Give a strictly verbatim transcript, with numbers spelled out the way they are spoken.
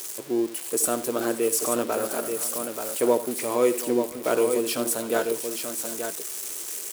بود به سمت محل اسکان برادر که با پوکه های تو برای خودشان سنگرد